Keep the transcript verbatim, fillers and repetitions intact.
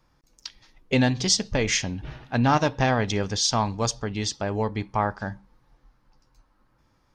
In anticipation, another parody of the song was produced by Warby Parker.